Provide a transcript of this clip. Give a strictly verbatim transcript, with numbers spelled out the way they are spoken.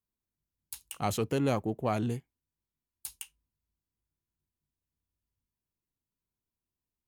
Àsọtẹ́lẹ̀ àkókò alẹ́.